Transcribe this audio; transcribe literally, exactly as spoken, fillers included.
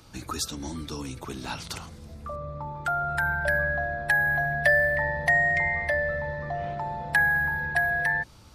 In questo mondo o in quell'altro.